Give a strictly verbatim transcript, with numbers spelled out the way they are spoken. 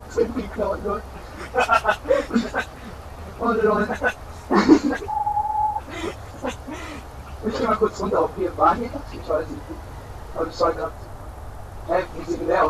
Ich stehe mal kurz runter auf P F A hier. Ich weiß nicht, ob ich Zeug habe. Hä, wie sieht denn der aus?